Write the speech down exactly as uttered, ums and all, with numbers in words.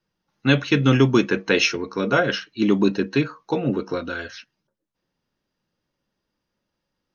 Необхідно любити те, що викладаєш, і любити тих, кому викладаєш.